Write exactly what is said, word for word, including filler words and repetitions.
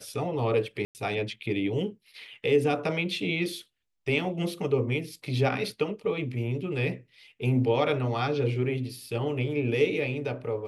na hora de pensar em adquirir um, é exatamente isso. Tem alguns condomínios que já estão proibindo, né? Embora não haja jurisdição nem lei ainda aprovada